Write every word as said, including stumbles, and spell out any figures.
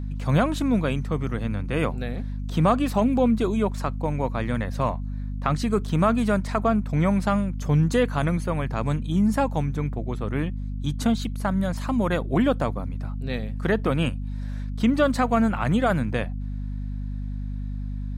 경향신문과 인터뷰를 했는데요. 네. 김학의 성범죄 의혹 사건과 관련해서 당시 그 김학의 전 차관 동영상 존재 가능성을 담은 인사검증 보고서를 이천십삼 년 삼월에 올렸다고 합니다. 네. 그랬더니 김 전 차관은 아니라는데